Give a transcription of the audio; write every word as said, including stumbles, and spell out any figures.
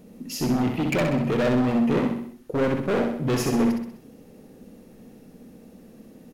significa literalmente cuerpo de selección.